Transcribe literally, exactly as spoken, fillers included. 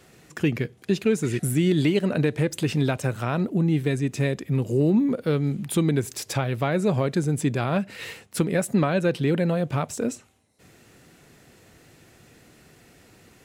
Krienke, ich grüße Sie. Sie lehren an der Päpstlichen Lateranuniversität in Rom, ähm, zumindest teilweise. Heute sind Sie da. Zum ersten Mal, seit Leo der neue Papst ist?